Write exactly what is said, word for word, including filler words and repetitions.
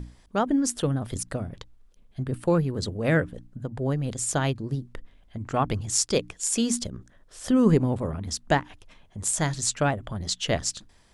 Robin was thrown off his guard, and before he was aware of it, the boy made a side leap, and dropping his stick, seized him, threw him over on his back, and sat astride upon his chest.